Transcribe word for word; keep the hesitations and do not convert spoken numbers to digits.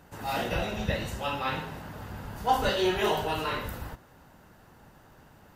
Uh, you're telling me that it's one line. What's the area of one line?